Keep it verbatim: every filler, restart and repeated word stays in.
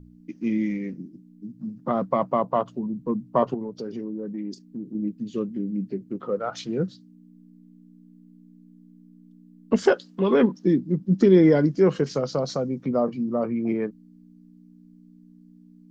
et pas pas pas pas trop pas trop longtemps j'ai regardé un épisode de huit de Kardashians. En fait, moi-même, télé-réalité, en fait, ça, ça, ça décrit la vie, la vie réelle.